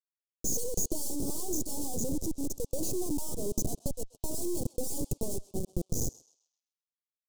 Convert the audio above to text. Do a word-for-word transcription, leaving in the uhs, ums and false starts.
Since then, Mazda has introduced additional models under the Touring and Grand Touring names.